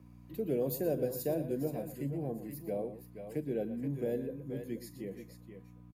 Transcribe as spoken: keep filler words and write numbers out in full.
Le chapiteau de l'ancienne abbatiale demeure à Fribourg am Breisgau, près de la nouvelle Ludwigskirche.